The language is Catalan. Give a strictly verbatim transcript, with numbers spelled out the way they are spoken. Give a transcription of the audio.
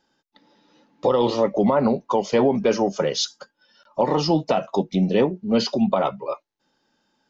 Però us recomano que el feu en pèsol fresc; el resultat que obtindreu no és comparable.